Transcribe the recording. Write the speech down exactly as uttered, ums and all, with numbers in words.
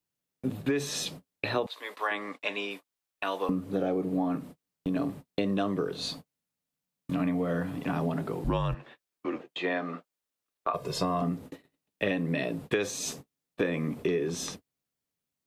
this helps me bring any album that I would want, you know, in numbers. You know, anywhere, you know, I want to go run, go to the gym, pop this on, and man, this thing is